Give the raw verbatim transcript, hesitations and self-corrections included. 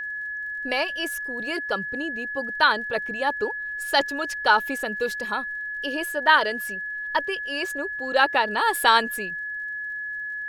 ਮੈਂ ਇਸ courier company ਦੀ ਭੁਗਤਾਨ ਪ੍ਰਕਿਰਿਆ ਤੋਂ ਸੱਚਮੁੱਚ ਕਾਫ਼ੀ ਸੰਤੁਸ਼ਟ ਹਾਂ। ਇਹ ਸਧਾਰਨ ਸੀ ਅਤੇ ਇਸ ਨੂੰ ਪੂਰਾ ਕਰਨਾ ਆਸਾਨ ਸੀ।